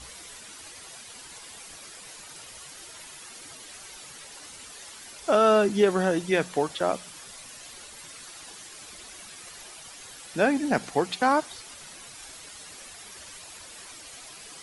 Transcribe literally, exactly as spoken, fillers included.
Uh, you ever had, you have pork chop? No, you didn't have pork chops?